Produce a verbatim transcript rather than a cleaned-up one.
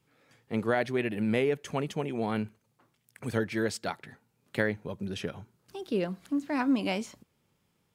and graduated in May of twenty twenty-one with her Juris Doctor. Carrie, welcome to the show. Thank you. Thanks for having me, guys.